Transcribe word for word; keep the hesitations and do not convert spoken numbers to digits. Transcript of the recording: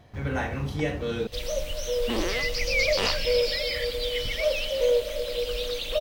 ไม่เป็นไรไม่ต้องเครียดเออ